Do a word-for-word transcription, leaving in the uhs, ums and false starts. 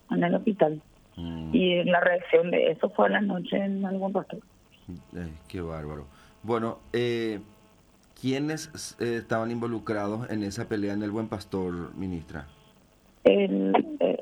en el hospital. Mm. Y la reacción de eso fue a la noche en algún rostro. Eh, qué bárbaro. Bueno, eh, ¿quiénes eh, estaban involucrados en esa pelea en el Buen Pastor, ministra? El, eh,